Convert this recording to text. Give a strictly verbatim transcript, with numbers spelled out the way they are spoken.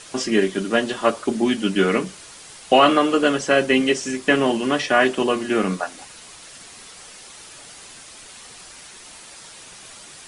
Nasıl gerekiyordu? Bence hakkı buydu diyorum. O anlamda da mesela dengesizliklerin olduğuna şahit olabiliyorum ben de.